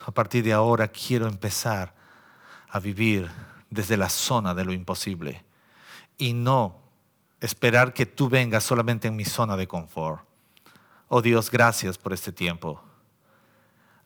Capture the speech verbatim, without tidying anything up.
A partir de ahora quiero empezar a vivir desde la zona de lo imposible y no esperar que tú vengas solamente en mi zona de confort. Oh Dios, gracias por este tiempo.